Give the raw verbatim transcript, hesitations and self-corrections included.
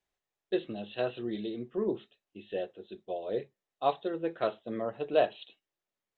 "Business has really improved," he said to the boy after the customer had left.